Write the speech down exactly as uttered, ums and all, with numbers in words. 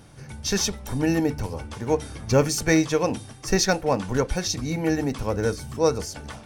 칠십구 밀리미터가, 그리고 저비스 베이 지역은 세 시간 동안 무려 팔십이 밀리미터가 내려서 쏟아졌습니다.